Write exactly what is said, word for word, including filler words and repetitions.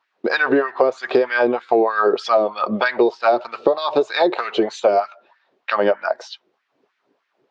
interview requests that came in for some Bengals staff in the front office and coaching staff coming up next.